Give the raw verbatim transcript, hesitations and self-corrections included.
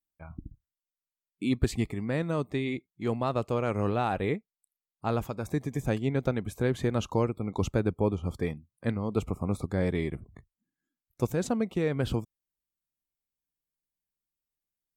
είπε συγκεκριμένα ότι η ομάδα τώρα ρολάρει, αλλά φανταστείτε τι θα γίνει όταν επιστρέψει ένα σκόρ των είκοσι πέντε πόντων σε αυτήν, εννοώντας προφανώς τον Kyrie Irving. Το θέσαμε και μεσοβ...